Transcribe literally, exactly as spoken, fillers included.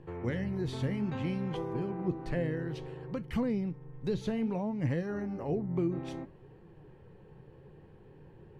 wearing the same jeans filled with tears, but clean, the same long hair and old boots.